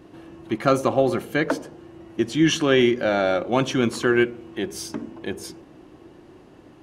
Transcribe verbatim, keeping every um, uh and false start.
because the holes are fixed, it's usually, uh, once you insert it, it's, it's